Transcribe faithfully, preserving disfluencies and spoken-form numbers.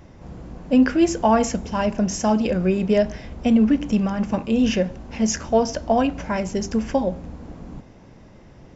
Increased oil supply from Saudi Arabia and weak demand from Asia has caused oil prices to fall.